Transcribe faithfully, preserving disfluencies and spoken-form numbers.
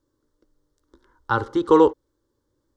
Articolo